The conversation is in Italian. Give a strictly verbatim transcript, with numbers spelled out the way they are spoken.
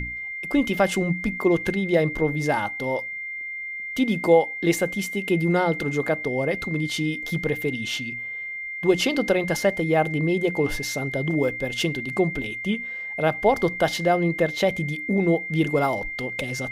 E quindi ti faccio un piccolo trivia improvvisato. Ti dico le statistiche di un altro giocatore, tu mi dici chi preferisci. duecentotrentasette yard di media col sessantadue per cento di completi, rapporto touchdown intercetti di uno virgola otto, che è